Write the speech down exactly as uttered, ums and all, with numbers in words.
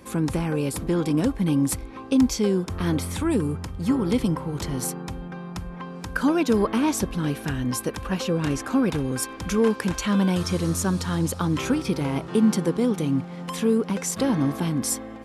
from various building openings into and through your living quarters. Corridor air supply fans that pressurise corridors draw contaminated and sometimes untreated air into the building through external vents.